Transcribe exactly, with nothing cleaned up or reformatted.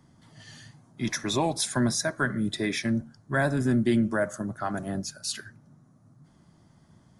Each results from a separate mutation rather than being bred from a common ancestor.